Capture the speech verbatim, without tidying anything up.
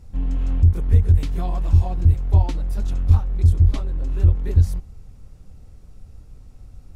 The bigger they are, the harder they fall. A touch of pot mixed with blunt and a little bit of